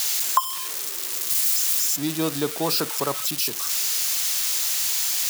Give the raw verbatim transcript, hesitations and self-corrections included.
видео для кошек про птичек.